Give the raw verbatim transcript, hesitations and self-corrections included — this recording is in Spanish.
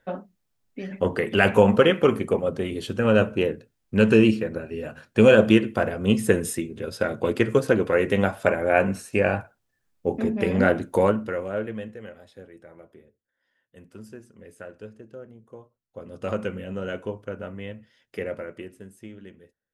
No, dime. Ok, la compré porque como te dije, yo tengo la piel, no te dije en realidad, tengo la piel para mí sensible, o sea, cualquier cosa que por ahí tenga fragancia o que tenga Ujú. alcohol probablemente me vaya a irritar la piel. Entonces me saltó este tónico cuando estaba terminando la compra también, que era para piel sensible.